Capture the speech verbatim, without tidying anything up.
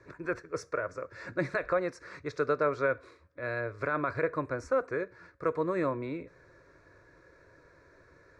Będę tego sprawdzał. No i na koniec jeszcze dodał, że w ramach rekompensaty proponują mi